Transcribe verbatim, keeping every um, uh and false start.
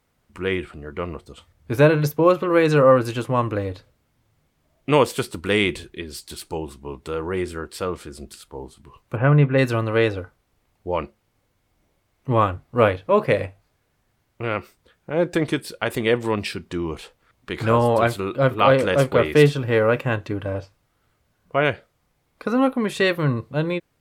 blade when you're done with it. Is that a disposable razor or is it just one blade? No, it's just the blade is disposable. The razor itself isn't disposable. But how many blades are on the razor? One. One, right, okay. Yeah, I think it's. I think everyone should do it because no, there's I've, a I've, lot I, less I've got waste. Facial hair. I can't do that. Why? Because I'm not going to be shaving. I need